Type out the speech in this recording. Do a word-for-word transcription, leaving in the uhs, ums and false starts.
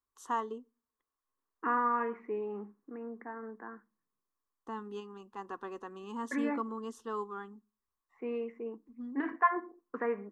Sally Ay, sí, me encanta. también me encanta porque también es Pero así ya- como un slow burn. sí, sí. Ujú. No es tan, o sea,